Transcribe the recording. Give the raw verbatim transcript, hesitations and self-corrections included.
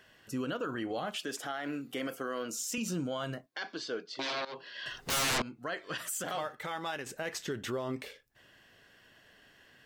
do another rewatch, this time Game of Thrones Season one, Episode two. Um, right, so... Car- Carmine is extra drunk.